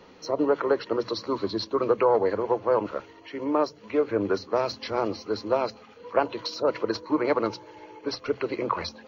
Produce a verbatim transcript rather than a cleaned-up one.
Sudden recollection of Mister Sleuth as he stood in the doorway had overwhelmed her. She must give him this last chance, this last frantic search for disproving evidence, this trip to the inquest.